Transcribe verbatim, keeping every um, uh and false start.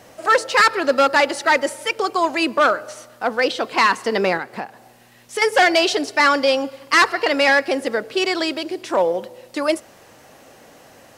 In the first chapter of the book, I described the cyclical rebirths of racial caste in America. Since our nation's founding, African Americans have repeatedly been controlled through